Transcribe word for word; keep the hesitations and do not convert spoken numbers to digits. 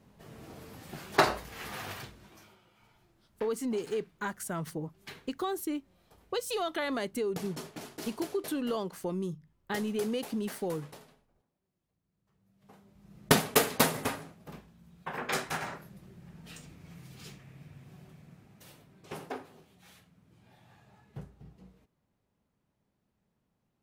For wetin the ape ask am for, he come say, wetin you wan carry my tail do? E kuku too long for me and e dey make me fall.